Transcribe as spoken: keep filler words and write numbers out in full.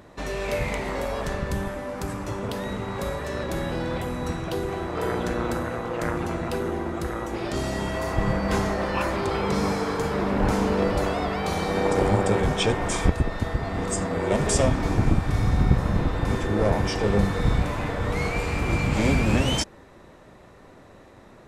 Dahinter den Jet, jetzt langsam mit hoher Anstellung gegen Wind.